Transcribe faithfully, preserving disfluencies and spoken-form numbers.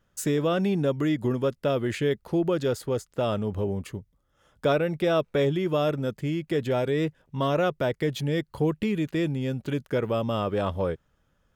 સેવાની નબળી ગુણવત્તા વિશે ખૂબ જ અસ્વસ્થતા અનુભવું છું, કારણ કે આ પહેલીવાર નથી કે જ્યારે મારા પેકેજને ખોટી રીતે નિયંત્રિત કરવામાં આવ્યાં હોય.